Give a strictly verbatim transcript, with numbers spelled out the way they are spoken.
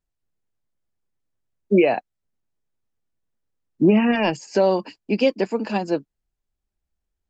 Yeah. Yeah. So you get different kinds of